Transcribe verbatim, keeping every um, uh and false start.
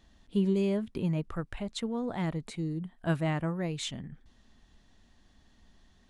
He lived in a perpetual attitude of adoration.